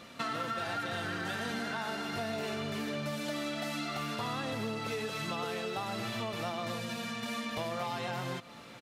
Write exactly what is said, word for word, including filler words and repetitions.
No better men have failed. I will give my life for love, for I am